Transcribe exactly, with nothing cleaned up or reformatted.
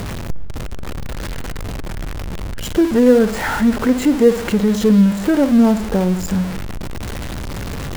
Что делать? Не включить детский режим, но все равно остался.